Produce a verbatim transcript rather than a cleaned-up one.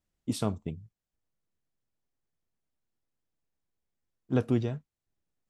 y something. ¿La tuya?